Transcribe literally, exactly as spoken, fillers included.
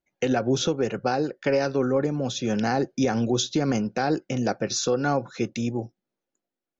El abuso verbal crea dolor emocional y angustia mental en la persona objetivo.